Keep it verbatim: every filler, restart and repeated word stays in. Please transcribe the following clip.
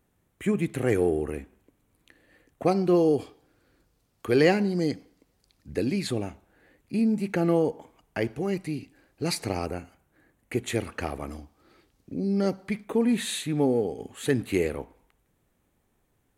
più di tre ore, quando quelle anime dell'isola indicano ai poeti la strada che cercavano, un piccolissimo sentiero.